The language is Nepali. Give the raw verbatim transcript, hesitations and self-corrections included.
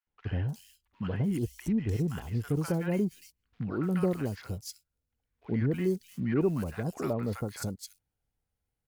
र मलाई यति धेरै मानिसहरूका अगाडि बोल्न डर लाग्छ। उनीहरूले मेरो मजाक उडाउन सक्छन्।